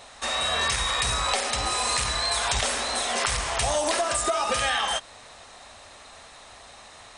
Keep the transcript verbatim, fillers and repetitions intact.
Oh, we're not stopping now.